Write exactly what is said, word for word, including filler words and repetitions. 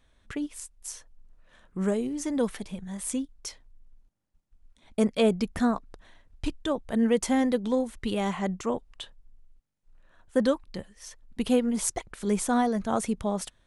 priests, rose and offered him a seat. An aide-de-camp picked up and returned a glove Pierre had dropped. The doctors became respectfully silent as he passed